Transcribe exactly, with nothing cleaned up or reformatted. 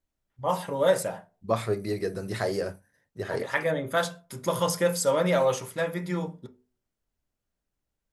بحر واسع. بحر كبير جدا، دي حقيقة. دي حاجة حقيقة. حاجة ما ينفعش تتلخص كده في ثواني او اشوف لها فيديو.